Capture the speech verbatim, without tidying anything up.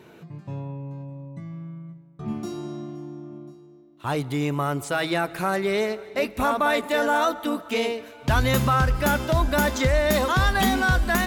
Haydi mansaya kale, ek pabayte lau tuke, dane barca to gaje, ane la